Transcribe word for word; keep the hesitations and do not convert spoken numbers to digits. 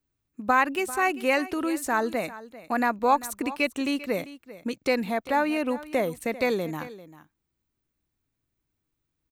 ᱵᱟᱨᱜᱮᱥᱟᱭ ᱜᱮᱞ ᱛᱩᱨᱩᱭ ᱥᱟᱞᱨᱮ ᱚᱱᱟ ᱵᱚᱠᱥ ᱠᱨᱤᱠᱮᱴ ᱞᱤᱜᱽ ᱨᱮ ᱢᱤᱫᱴᱟᱝ ᱦᱮᱯᱨᱟᱣᱤᱭᱟᱹ ᱨᱩᱯ ᱛᱮᱭ ᱥᱮᱴᱮᱨ ᱞᱮᱱᱟ ᱾